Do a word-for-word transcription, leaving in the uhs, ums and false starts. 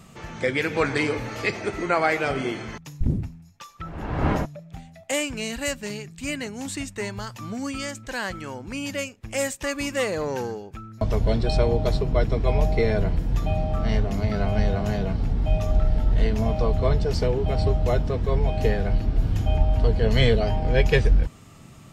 Que viene por Dios. Una vaina bien. En R D tienen un sistema muy extraño. Miren este video. Motoconcho se busca su cuarto como quiera. Mira, mira, mira, mira. El Motoconcho se busca su cuarto como quiera. Porque mira, ve que...